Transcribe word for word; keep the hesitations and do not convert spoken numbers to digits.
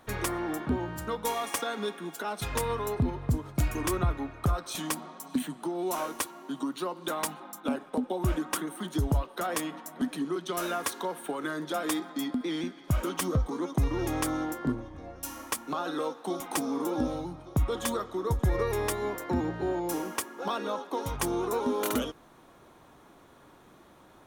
No go outside, make you catch oro. Corona go catch you. If you go out, you go drop down. Like Papa with the crayfish, they waka eh. Make you know John Lad score for Ninja eh eh eh. Don't you a koro koro? Maloko koro. Don't you a koro koro? Oh oh. Maloko koro.